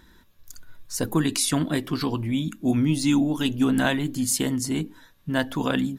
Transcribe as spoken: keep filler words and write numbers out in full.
Sa collection est aujourd'hui au Museo Regionale di Scienze Naturali